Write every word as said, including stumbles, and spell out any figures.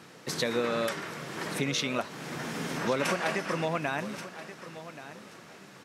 secara finishing lah. Walaupun ada permohonan